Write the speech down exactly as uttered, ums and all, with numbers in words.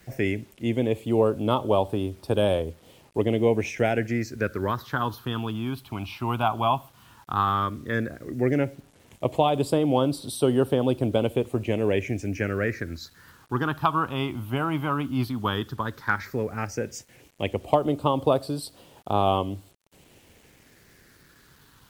wealthy, even if you're not wealthy today. We're going to go over strategies that the Rothschilds family used to ensure that wealth, um, and we're going to apply the same ones so your family can benefit for generations and generations. We're going to cover a very, very easy way to buy cash flow assets like apartment complexes, um,